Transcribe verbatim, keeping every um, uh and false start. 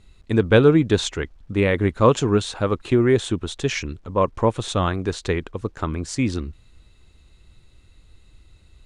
In the Bellary district, the agriculturists have a curious superstition about prophesying the state of a coming season.